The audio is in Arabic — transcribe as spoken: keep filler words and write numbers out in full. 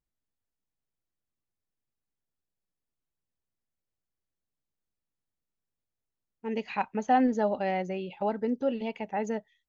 عندك حق، مثلا زو... آه، زي حوار بنته اللي هي كانت عايزه